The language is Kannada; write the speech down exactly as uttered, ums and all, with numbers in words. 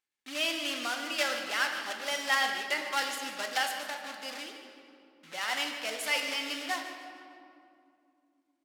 ಏನ್ ನಿಮ್ಮ ಅಂಗಡಿಯವ್ರು ಯಾಕೆ ಹಗಲೆಲ್ಲ ರಿಟರ್ನ್ ಪಾಲಿಸಿ ಬದಲಾಯಿಸ್ಕೊತಾ ಕೂಡ್ತೀರ್ರಿ? ಬ್ಯಾರೇನ್ ಕೆಲಸ ಇಲ್ಲೇನ್ ನಿಮ್ಗ?